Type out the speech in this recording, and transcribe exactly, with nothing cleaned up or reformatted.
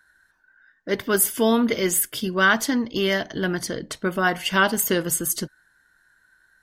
It was formed as Keewatin Air Limited to provide charter services to